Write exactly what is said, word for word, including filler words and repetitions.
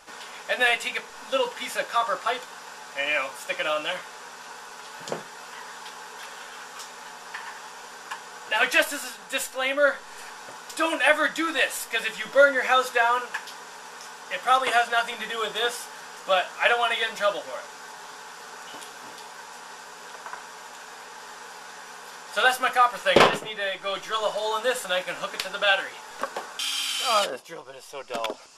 And then I take a little piece of copper pipe and, you know, stick it on there. Now, just as a disclaimer, don't ever do this, because if you burn your house down, it probably has nothing to do with this, but I don't want to get in trouble for it. So that's my copper thing. I just need to go drill a hole in this and I can hook it to the battery. Oh, this drill bit is so dull.